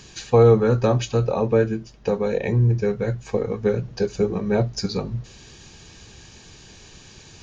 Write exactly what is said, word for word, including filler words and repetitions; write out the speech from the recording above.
Feuerwehr Darmstadt arbeitet dabei eng mit der Werkfeuerwehr der Firma Merck zusammen.